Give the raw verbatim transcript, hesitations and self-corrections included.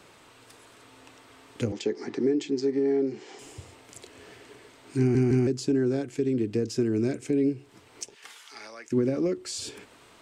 Double check my dimensions again. Now, dead center of that fitting to dead center in that fitting. I like the way that looks.